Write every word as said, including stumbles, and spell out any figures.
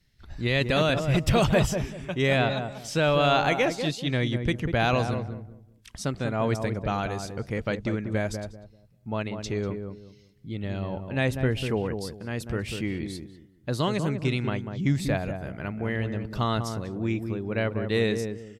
Yeah, it yeah, does. It does. It does. yeah. yeah. So, uh, uh, I, guess I guess just, you know, you, you pick, pick your battles, battles and, and something, something that I always think about, think about is, okay, if I do invest, invest money into, you know, a nice pair of shorts, a nice pair of shoes, as long as I'm getting my use out of them and I'm wearing them constantly, weekly, whatever it is,